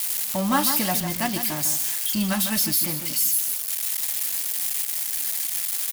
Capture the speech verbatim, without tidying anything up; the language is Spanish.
o más que las metálicas y más resistentes.